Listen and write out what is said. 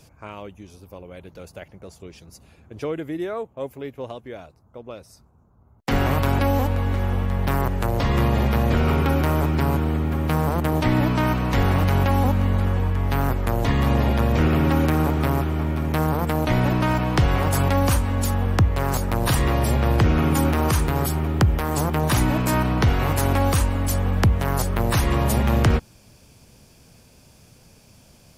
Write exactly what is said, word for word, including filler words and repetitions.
how users evaluated those technical solutions. Enjoy the video. Hopefully it will help you out. God bless.